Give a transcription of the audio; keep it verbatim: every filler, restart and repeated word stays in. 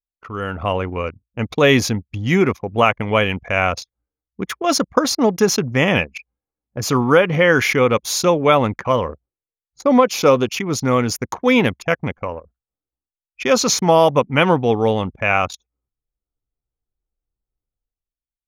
career in Hollywood and plays in beautiful black and white in past, which was a personal disadvantage, as her red hair showed up so well in color, so much so that she was known as the Queen of Technicolor. She has a small but memorable role in past,